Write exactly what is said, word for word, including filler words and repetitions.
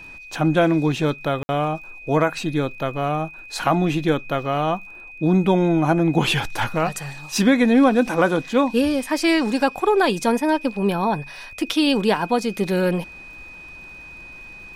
잠자는 곳이었다가 오락실이었다가 사무실이었다가 운동하는 곳이었다가 맞아요. 집의 개념이 완전 달라졌죠? 예, 사실 우리가 코로나 이전 생각해 보면 특히 우리 아버지들은